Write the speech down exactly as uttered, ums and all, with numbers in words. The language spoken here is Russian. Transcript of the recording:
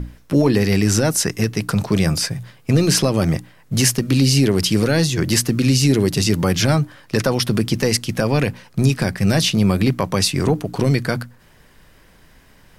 поле реализации этой конкуренции. Иными словами, дестабилизировать Евразию, дестабилизировать Азербайджан для того, чтобы китайские товары никак иначе не могли попасть в Европу, кроме как